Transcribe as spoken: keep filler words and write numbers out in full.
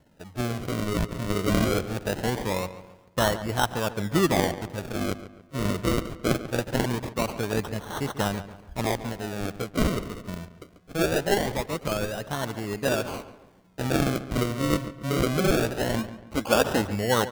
doing some of the social, but you have to let them do that, because then the, the, the family structure is against the system, and ultimately then the social system. So the thing is like, okay, I kind of agree with this, and then the, the, the, the, and progressive more